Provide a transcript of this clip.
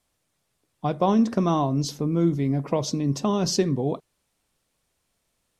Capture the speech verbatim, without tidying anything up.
I bind commands for moving across an entire symbol